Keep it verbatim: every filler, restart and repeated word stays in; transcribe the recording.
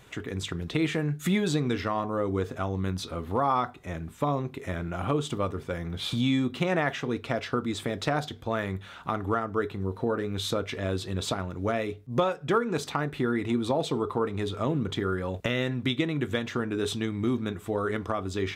instrumentation, fusing the genre with elements of rock and funk and a host of other things. You can actually catch Herbie's fantastic playing on groundbreaking recordings such as In a Silent Way. But during this time period, he was also recording his own material and beginning to venture into this new movement for improvisation